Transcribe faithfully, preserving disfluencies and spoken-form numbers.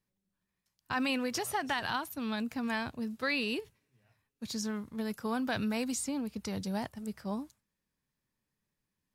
I mean, we just had that awesome one come out with Breathe, yeah. which is a really cool one, but maybe soon we could do a duet. That'd be cool.